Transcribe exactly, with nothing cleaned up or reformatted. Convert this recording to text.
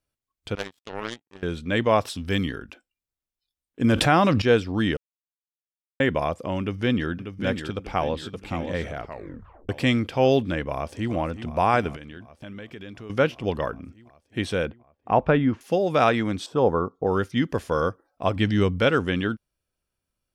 Today's story is Naboth's vineyard. In the town of Jezreel, Naboth owned a vineyard next to the palace of King Ahab. The king told Naboth he wanted to buy the vineyard and make it into a vegetable garden. He said, "I'll pay you full value in silver, or if you prefer, I'll give you a better vineyard